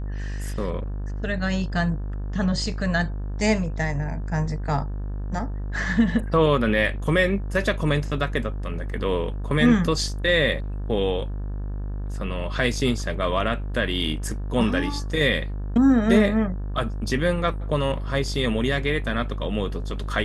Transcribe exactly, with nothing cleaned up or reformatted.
そう。それがいいかん、楽しくなってみたいな感じかな。そうだね。コメント、最初はコメントだけだったんだけど、コメントうん。して、こう、その配信者が笑ったり、突っ込んだりしあて、あ、うんうで、んうん。あ、自分がこの配信を盛り上げれたなとか思うと、ちょっと快